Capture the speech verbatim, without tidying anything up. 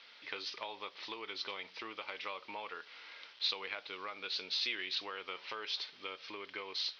because all the fluid is going through the hydraulic motor. So we had to run this in series, where the first the fluid goes